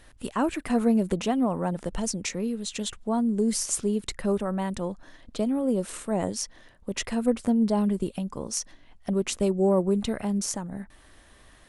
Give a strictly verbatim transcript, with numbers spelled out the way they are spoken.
The outer covering of the general run of the peasantry was just one loose-sleeved coat or mantle, generally of fraise, which covered them down to the ankles, and which they wore winter and summer.